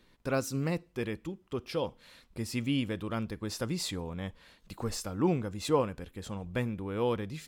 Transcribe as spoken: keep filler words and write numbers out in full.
trasmettere tutto ciò che si vive durante questa visione, di questa lunga visione, perché sono ben due ore di